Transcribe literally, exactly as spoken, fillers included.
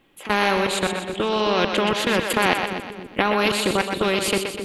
菜我喜欢做中式的菜，然后我也喜欢做一些